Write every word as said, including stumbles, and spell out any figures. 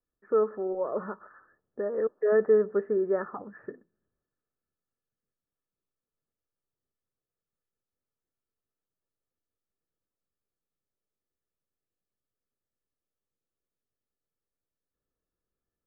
说服我了。对，我觉得这不是一件好事。